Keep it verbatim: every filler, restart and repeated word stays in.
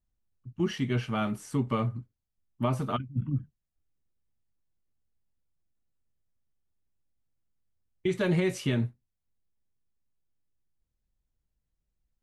Buschiger Schwanz, super. Was hat alles? Ist ein Häschen.